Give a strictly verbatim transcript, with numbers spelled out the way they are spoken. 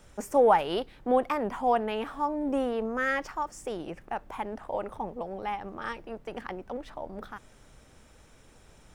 สวยมูดแอนด์โทนในห้องดีมากชอบสีแบบแพนโทนของโรงแรมมากจริงๆค่ะนี่ต้องชมค่ะ